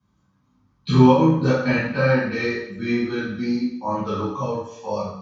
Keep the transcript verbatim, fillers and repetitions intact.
Throughout the entire day we will be on the lookout for